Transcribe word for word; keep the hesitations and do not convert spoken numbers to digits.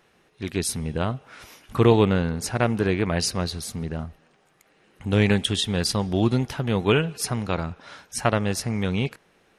읽겠습니다. 그러고는 사람들에게 말씀하셨습니다. 너희는 조심해서 모든 탐욕을 삼가라. 사람의 생명이